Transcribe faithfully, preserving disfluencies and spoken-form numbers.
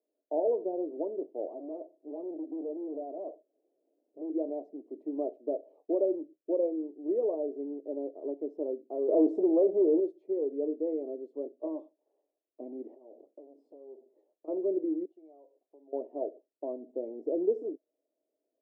All of that is wonderful. I'm not wanting to give any of that up. Maybe I'm asking for too much, but what I'm what I'm realizing, and I, like I said, I, I, I was sitting right here in this chair the other day, and I just went, oh, I need help. And so I'm going to be reaching out for more help on things. And this is